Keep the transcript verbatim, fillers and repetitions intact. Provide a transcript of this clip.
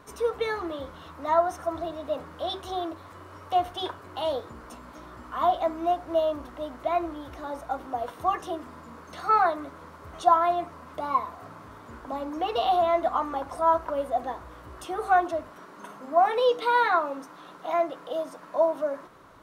To build me. That was completed in eighteen fifty-eight. I am nicknamed Big Ben because of my fourteen ton giant bell. My minute hand on my clock weighs about two hundred twenty pounds and is over